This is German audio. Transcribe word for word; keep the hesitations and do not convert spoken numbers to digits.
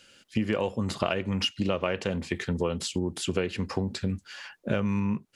wie wir auch unsere eigenen Spieler weiterentwickeln wollen, zu, zu welchem Punkt hin. Ähm,